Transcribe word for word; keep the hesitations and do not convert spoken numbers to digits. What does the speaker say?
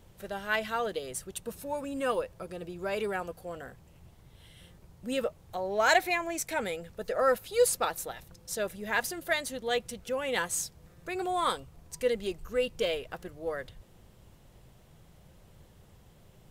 for the high holidays, which before we know it are going to be right around the corner. We have a lot of families coming, but there are a few spots left. So if you have some friends who'd like to join us, bring them along. It's going to be a great day up at Ward.